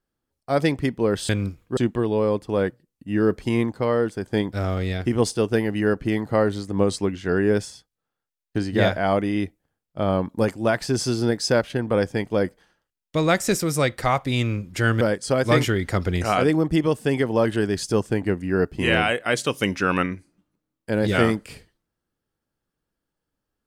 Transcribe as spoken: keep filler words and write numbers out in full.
I think people are and, super loyal to like European cars. I think oh, yeah. people still think of European cars as the most luxurious because you got yeah. Audi. Um, like Lexus is an exception, but I think like But Lexus was like copying German right. so I luxury think, companies. Uh, I think when people think of luxury, they still think of European. Yeah, I, I still think German. And I yeah. think